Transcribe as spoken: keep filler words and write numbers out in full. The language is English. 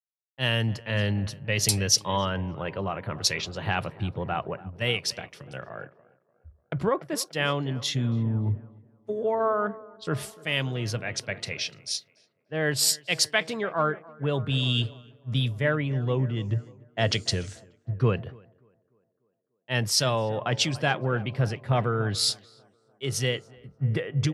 and and basing this on like a lot of conversations I have with people about what they expect from their art. I broke this down into four sort of families of expectations. There's expecting your art will be the very loaded adjective, good. And so I choose that word because it covers, is it, do